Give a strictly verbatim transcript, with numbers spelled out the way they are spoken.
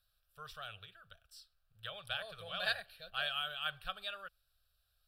first round leader bets. Going back oh, to the well. Back. Okay. I, I, I'm coming at a